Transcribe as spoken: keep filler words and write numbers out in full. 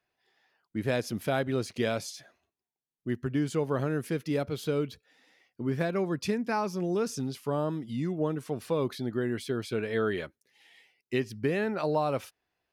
We've had some fabulous guests. We've produced over one hundred fifty episodes, and we've had over ten thousand listens from you wonderful folks in the greater Sarasota area. It's been a lot of fun.